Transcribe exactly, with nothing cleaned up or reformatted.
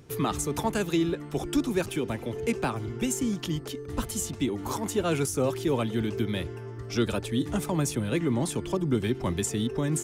mars au trente avril, pour toute ouverture d'un compte épargne B C I Click, participez au grand tirage au sort qui aura lieu le deux mai. Jeu gratuit, informations et règlements sur w w w point b c i point n c.